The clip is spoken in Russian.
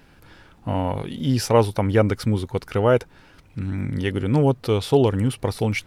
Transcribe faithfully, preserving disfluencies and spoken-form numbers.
и сразу там Яндекс.Музыку открывает. Я говорю, ну вот Solar News про солнечную